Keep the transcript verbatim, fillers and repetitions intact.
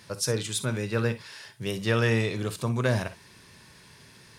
Když už jsme věděli, věděli, kdo v tom bude hrát.